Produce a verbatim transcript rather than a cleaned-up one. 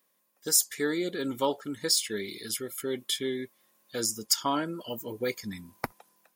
This period in Vulcan history is referred to as the Time of Awakening.